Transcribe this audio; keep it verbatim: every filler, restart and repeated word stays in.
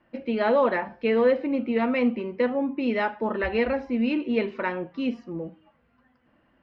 investigadora quedó definitivamente interrumpida por la Guerra Civil y el franquismo.